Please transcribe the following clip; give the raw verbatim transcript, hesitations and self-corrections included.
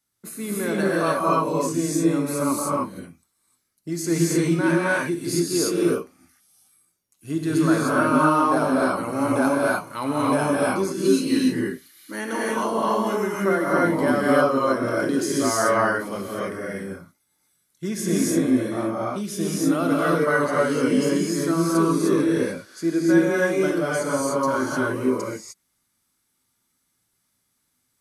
Female that pop up, he seen him something. He said he did not hit the skip. He just like, nah, I want that one. I want that one. I want that one. Just eat it here. Man, don't all women cry together like that. This is sorry for the fuck right here. He seen it. He seen another person right here. He seen something too. Yeah. See the thing, like I said sometimes,